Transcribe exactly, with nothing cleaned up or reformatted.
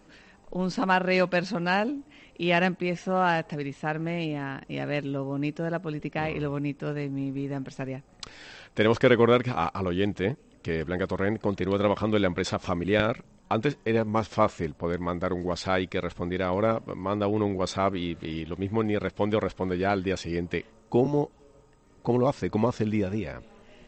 un zamarreo personal y ahora empiezo a estabilizarme y a, y a ver lo bonito de la política y lo bonito de mi vida empresarial. Tenemos que recordar a, al oyente que Blanca Torrent continúa trabajando en la empresa familiar. Antes era más fácil poder mandar un WhatsApp y que respondiera. Ahora manda uno un WhatsApp y, y lo mismo ni responde o responde ya al día siguiente. ¿Cómo, cómo lo hace? ¿Cómo hace el día a día?